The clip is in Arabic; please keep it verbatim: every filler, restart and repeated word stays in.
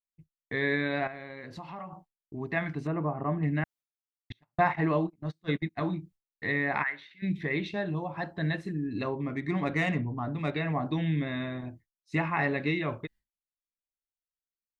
آه، صحراء، وتعمل تزلج على الرمل هناك. بقى حلو قوي، ناس طيبين قوي. آه، عايشين في عيشه اللي هو حتى الناس اللي لو ما بيجي لهم اجانب، هم عندهم اجانب وعندهم آه، سياحه علاجيه وكده.